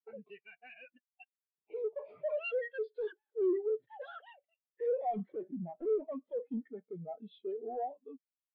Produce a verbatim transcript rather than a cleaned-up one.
I'm clicking that. I'm fucking clicking that shit. What the